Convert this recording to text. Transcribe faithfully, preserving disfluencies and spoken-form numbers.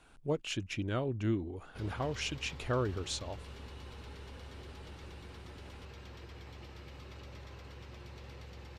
What should she now do, and how should she carry herself?